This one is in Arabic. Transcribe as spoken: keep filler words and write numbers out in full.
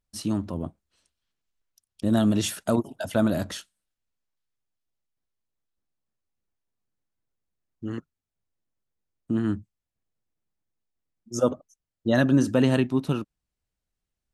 نسيهم طبعا، لان انا ماليش في قوي في الافلام الاكشن. مم. مم. بالظبط. يعني انا بالنسبه لي هاري بوتر